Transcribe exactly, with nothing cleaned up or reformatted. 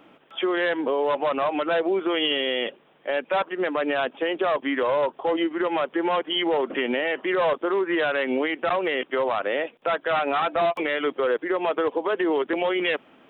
ချိုးရဲဟိုပေါ့နော်မလိုက်ဘူးဆိုရင်အဲတပ်ပြင်းမဲ့ညာချင်းချောက်ပြီးတော့ခေါ်ယူပြီးတော့မှတင်မောက်ကြီးပေါ်တင်တယ်ပြီးတော့သူတို့စီရတဲ့ငွေတောင်းနေပြောပါတယ်တက်ကငါးတောင်းတယ်လို့ပြောတယ်ပြီးတော့မှသူတို့ခိုဘက်တွေကိုတင်မောက်ကြီးနဲ့